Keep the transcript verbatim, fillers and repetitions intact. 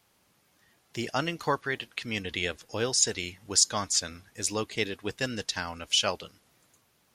The unincorporated community of Oil City, Wisconsin is located within the Town of Sheldon.